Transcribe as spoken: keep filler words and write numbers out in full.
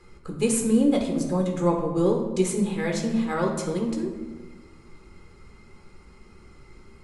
Could this mean that he was going to draw up a will disinheriting Harold Tillington?